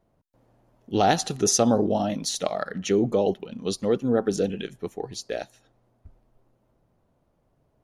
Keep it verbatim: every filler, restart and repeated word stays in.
Last of the Summer Wine star Joe Goldwyn was Northern representative before his death.